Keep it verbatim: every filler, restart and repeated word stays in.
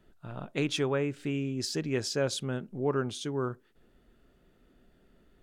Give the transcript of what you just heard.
uh, H O A fees, city assessment, water and sewer